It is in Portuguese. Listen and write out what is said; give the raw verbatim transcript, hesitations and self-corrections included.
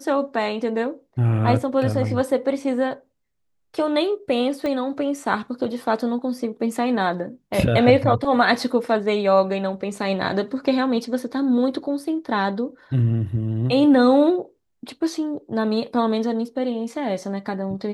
seu pé, entendeu? Aí Ah, são tá. posições que você precisa, que eu nem penso em não pensar, porque eu de fato não consigo pensar em nada. É, é meio que automático fazer yoga e não pensar em nada, porque realmente você tá muito concentrado Uhum. em não, tipo assim, na minha, pelo menos a minha experiência é essa, né? Cada um tem